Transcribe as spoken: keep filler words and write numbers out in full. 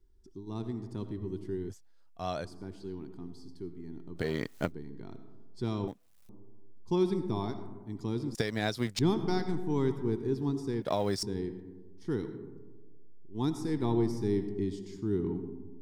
loving to tell people the truth, uh, especially when it comes to being obeying, obeying God. So, closing thought and closing statement, as we've jumped back and forth with is once saved, always saved, true. Once saved, always saved is true.